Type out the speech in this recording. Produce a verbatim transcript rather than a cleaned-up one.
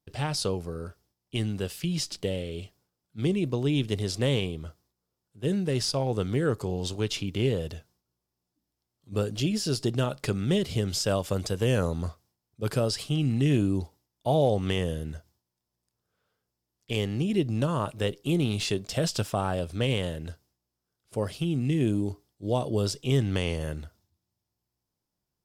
the Passover, in the feast day, many believed in his name. Then they saw the miracles which he did. But Jesus did not commit himself unto them, because he knew all men, and needed not that any should testify of man, for he knew what was in man.